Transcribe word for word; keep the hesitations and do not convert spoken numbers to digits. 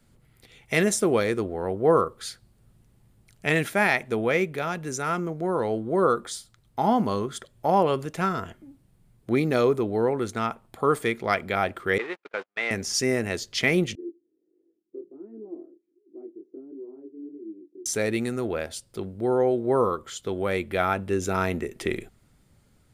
And it's the way the world works. And in fact, the way God designed the world works almost all of the time. We know the world is not perfect like God created it because man's sin has changed it. But by and large, like the sun rising in the east and setting in the west, the world works the way God designed it to.